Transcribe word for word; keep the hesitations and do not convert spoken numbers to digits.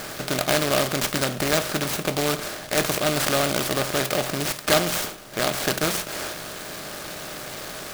den einen oder anderen Spieler, der für den Super Bowl etwas angeschlagen ist oder vielleicht auch nicht ganz ja, fit ist.